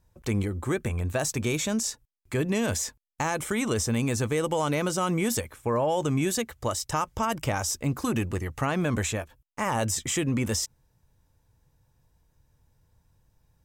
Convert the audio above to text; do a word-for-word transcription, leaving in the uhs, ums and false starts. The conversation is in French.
Interrupting your gripping investigations? Good news. Ad-free listening is available on Amazon Music for all the music plus top podcasts included with your Prime membership. Ads shouldn't be the